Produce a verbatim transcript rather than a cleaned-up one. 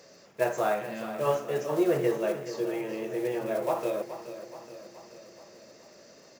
That's why. Yeah. It was, it's only when he's like swimming and anything, then you're like, what the?